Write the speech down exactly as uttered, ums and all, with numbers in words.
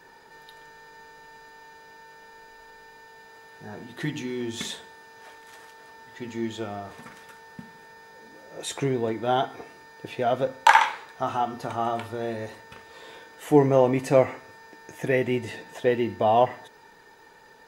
Now you could use you could use a, a screw like that if you have it. I happen to have a four millimeter threaded threaded bar.